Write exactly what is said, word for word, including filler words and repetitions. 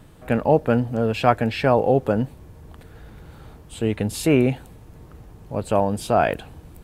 Shotgun open, there's a shotgun shell open, so you can see what's all inside.